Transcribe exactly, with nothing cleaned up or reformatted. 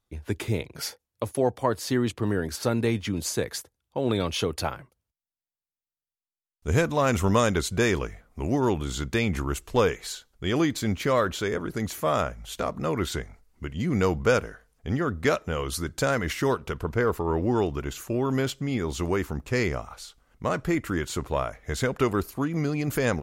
The Kings, a four-part series premiering Sunday, June sixth, only on Showtime. The headlines remind us daily, the world is a dangerous place. The elites in charge say everything's fine, stop noticing. But you know better, and your gut knows that time is short to prepare for a world that is four missed meals away from chaos. My Patriot Supply has helped over three million families